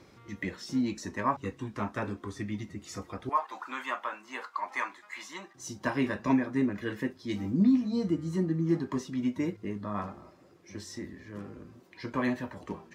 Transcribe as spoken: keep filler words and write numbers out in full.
du persil, et cetera. Il y a tout un tas de possibilités qui s'offrent à toi. Donc ne viens pas me dire qu'en termes de cuisine, si tu arrives à t'emmerder malgré le fait qu'il y ait des milliers, des dizaines de milliers de possibilités, et bah je sais, je, je peux rien faire pour toi.